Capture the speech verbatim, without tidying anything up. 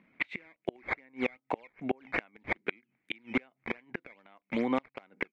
Asia Oceania korfball ചാമ്പ്യൻഷിപ്പിൽ India രണ്ട് തവണ മൂന്നാം സ്ഥാനത്ത്.